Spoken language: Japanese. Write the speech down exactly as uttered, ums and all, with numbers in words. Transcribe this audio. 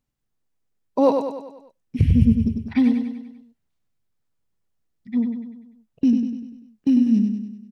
お、うん、うん、うん。